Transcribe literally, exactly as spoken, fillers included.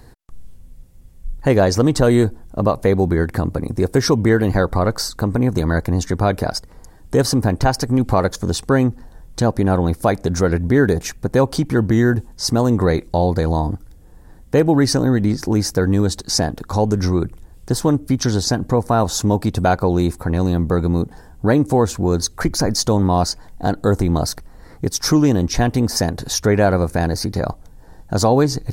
Hey guys, let me tell you about Fable Beard Company, the official beard and hair products company of the American History Podcast. They have some fantastic new products for the spring to help you not only fight the dreaded beard itch, but they'll keep your beard smelling great all day long. Fable recently released their newest scent, called the Druid. This one features a scent profile of smoky tobacco leaf, carnelian bergamot, rainforest woods, creekside stone moss, and earthy musk. It's truly an enchanting scent straight out of a fantasy tale. As always,